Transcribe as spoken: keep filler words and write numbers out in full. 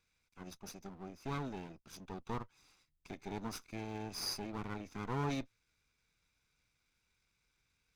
la disposición judicial del presunto autor, que creemos que se iba a realizar hoy.